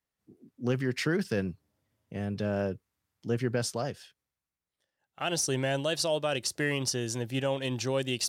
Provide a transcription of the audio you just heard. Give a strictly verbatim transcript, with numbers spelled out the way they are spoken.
live your truth and, and uh, live your best life. Honestly, man, life's all about experiences. And if you don't enjoy the experience,